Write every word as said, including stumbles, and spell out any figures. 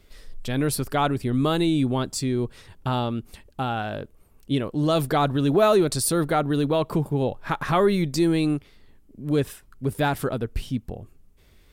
generous with God with your money. You want to, um, uh, you know, love God really well. You want to serve God really well. Cool, cool. How, how are you doing with with that for other people?